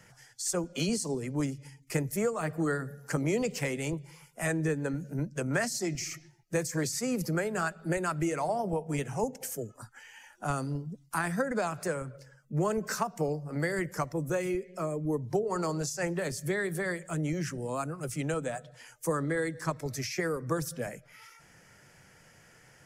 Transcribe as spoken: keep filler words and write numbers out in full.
so easily. We can feel like we're communicating, and then the, the message that's received may not, may not be at all what we had hoped for. Um, I heard about uh, one couple, a married couple, they uh, were born on the same day. It's very, very unusual. I don't know if you know that, for a married couple to share a birthday.